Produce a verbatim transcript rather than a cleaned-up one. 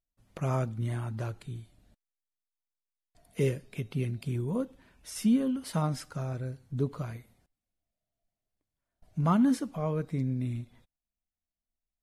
ප්‍රඥා දකි. එය කෙටියෙන් කිව්වොත් සියලු සංස්කාර දුකයි. මනස පවතින්නේ